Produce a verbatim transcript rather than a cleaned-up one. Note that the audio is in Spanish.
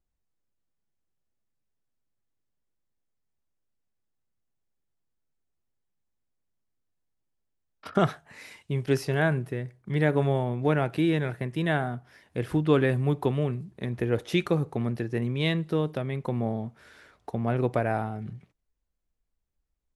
Impresionante. Mira como, bueno, aquí en Argentina el fútbol es muy común entre los chicos como entretenimiento, también como, como algo para,